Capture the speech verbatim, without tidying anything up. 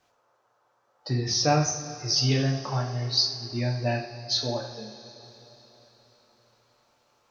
To the south is Yealand Corners and beyond that is Warton.